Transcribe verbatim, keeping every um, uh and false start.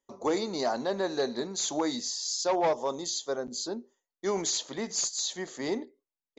deg wayen yeɛnan allalen swayes ssawaḍen isefra-nsen i umseflid s tesfifin